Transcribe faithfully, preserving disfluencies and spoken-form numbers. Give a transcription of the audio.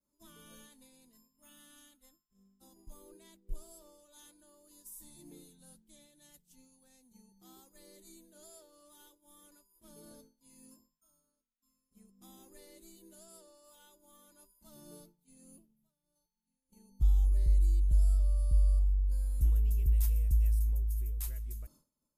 whining and grinding up on that pole. I know you see me looking at you, and you already know I wanna fuck you. You already know I wanna fuck you. You already know, girl. Money in the air as Mo feel. Grab your bike.